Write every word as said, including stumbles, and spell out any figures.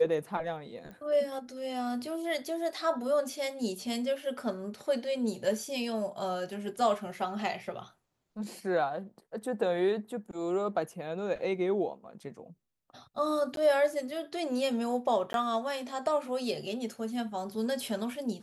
也得擦亮眼。对呀，对呀，就是就是他不用签，你签就是可能会对你的信用呃就是造成伤害，是吧？是啊，就等于就比如说把钱都得 A 给我嘛，这种。嗯，对，而且就是对你也没有保障啊，万一他到时候也给你拖欠房租，那全都是你